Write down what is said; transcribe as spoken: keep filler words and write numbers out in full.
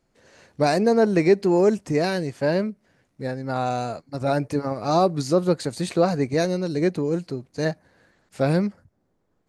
مع ان انا اللي جيت وقلت يعني فاهم. يعني ما ما انت ما... اه بالظبط، ما كشفتيش لوحدك، يعني انا اللي جيت وقلت وبتاع. فاهم.